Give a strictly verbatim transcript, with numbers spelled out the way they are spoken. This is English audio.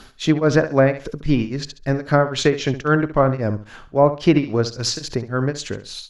She was at length appeased, and the conversation turned upon him while Kitty was assisting her mistress.